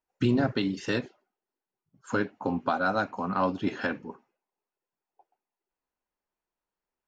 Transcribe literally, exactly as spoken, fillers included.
Pina Pellicer fue comparada con Audrey Hepburn.